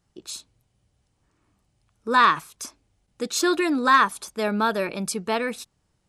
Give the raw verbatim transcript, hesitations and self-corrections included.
Laughed. The children laughed their mother into better